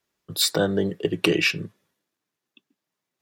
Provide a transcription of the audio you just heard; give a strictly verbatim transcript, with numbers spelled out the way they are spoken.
Outstanding education.